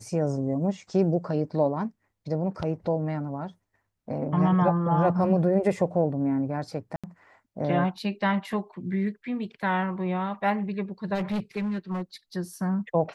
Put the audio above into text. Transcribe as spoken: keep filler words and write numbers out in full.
yazılıyormuş ki bu kayıtlı olan. Bir de bunun kayıtlı olmayanı var. Ee, yani Aman ra- rakamı Allah'ım. duyunca şok oldum yani gerçekten. Ee, Gerçekten çok büyük bir miktar bu ya. Ben bile bu kadar beklemiyordum açıkçası. çok